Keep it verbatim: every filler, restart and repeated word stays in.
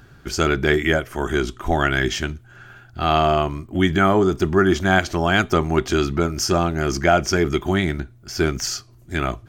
set a date yet for his coronation. Um, we know that the British national anthem, which has been sung as God Save the Queen since, you know,